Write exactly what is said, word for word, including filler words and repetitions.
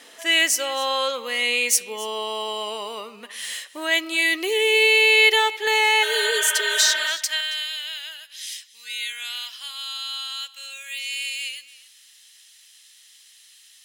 is always warm when you need a place to shelter. We're a harbor in